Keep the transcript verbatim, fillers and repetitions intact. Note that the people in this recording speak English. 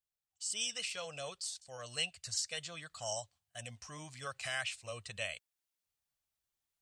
See the show notes for a link to schedule your call and improve your cash flow today.